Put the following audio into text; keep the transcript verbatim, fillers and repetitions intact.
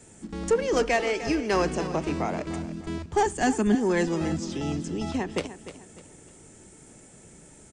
So when you look at it, you know it's a fluffy product. Plus, as someone who wears women's jeans, we can't fit